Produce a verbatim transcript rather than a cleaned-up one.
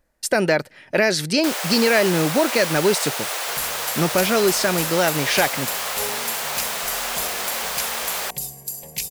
Стандарт. Раз в день генеральная уборка одного из цехов. Но, пожалуй, самый главный шаг на